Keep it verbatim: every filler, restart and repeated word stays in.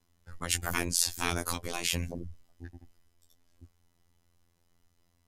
which prevents further copulation.